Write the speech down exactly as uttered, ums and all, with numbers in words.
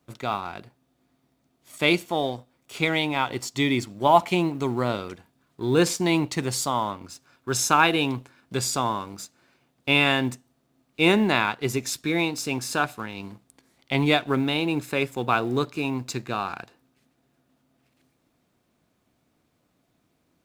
of God, faithful, carrying out its duties, walking the road, listening to the songs, reciting the songs, and in that is experiencing suffering and yet remaining faithful by looking to God.